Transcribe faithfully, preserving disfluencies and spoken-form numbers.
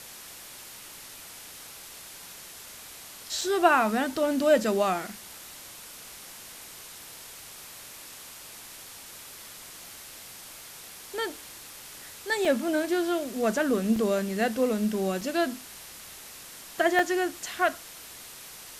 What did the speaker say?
是吧？原来多伦多也叫沃尔。那那也不能就是我在伦敦，你在多伦多，这个大家这个差